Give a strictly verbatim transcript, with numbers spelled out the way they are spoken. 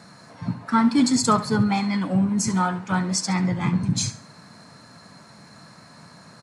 Can't you just observe men and omens in order to understand the language?